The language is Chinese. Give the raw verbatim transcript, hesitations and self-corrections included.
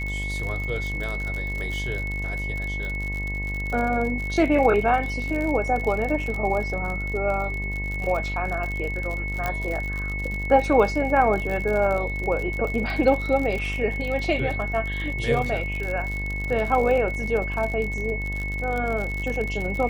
喜欢喝什么样的咖啡？美式、拿铁还是？嗯，这边我一般其实我在国内的时候，我喜欢喝抹茶拿铁这种拿铁，但是我现在我觉得我一般都喝美式，因为这边好像只有美式。对，还有我也有自己有咖啡机，那就是只能做